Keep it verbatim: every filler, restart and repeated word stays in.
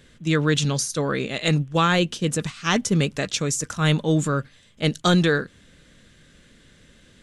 the original story and why kids have had to make that choice to climb over and under